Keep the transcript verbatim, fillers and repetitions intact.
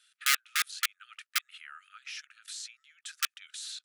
Had Lucy not been here, I should have seen you to the deuce.